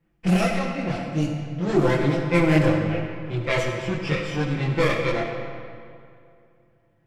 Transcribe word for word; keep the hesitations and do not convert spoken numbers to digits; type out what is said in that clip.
Tra candidati due uomini e una donna. In caso di successo diventerà